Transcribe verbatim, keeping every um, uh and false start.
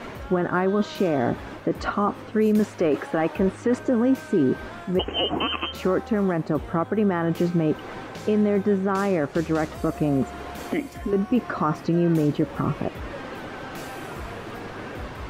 when I will share the top three mistakes that I consistently see short-term rental property managers make in their desire for direct bookings that could be costing you major profit.